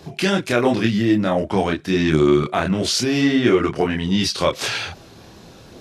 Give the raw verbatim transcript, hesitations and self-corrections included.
Aucun calendrier n'a encore été euh, annoncé. Le Premier ministre